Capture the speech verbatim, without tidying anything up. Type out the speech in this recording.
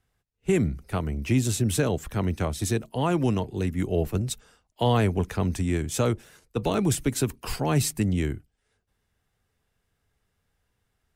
him coming, Jesus himself coming to us. He said, I will not leave you orphans, I will come to you. So the Bible speaks of Christ in you.